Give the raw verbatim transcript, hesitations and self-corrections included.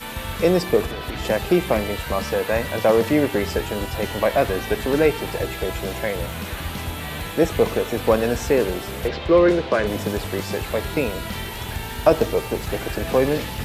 In this book, we share key findings from our survey and our review of research undertaken by others that are related to education and training. This booklet is one in a series, exploring the findings of this research by theme. Other booklets look at employment,